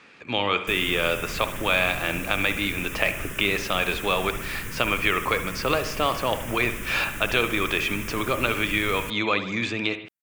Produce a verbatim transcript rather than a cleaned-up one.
More of the uh, the software and, and maybe even the tech, the gear side as well with some of your equipment. So let's start off with Adobe Audition. So we've got an overview of you are using it